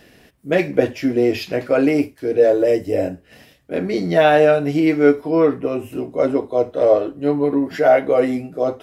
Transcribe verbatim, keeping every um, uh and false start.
megbecsülésnek a légköre legyen. Mert mindnyájan hívők hordozzuk azokat a nyomorúságainkat,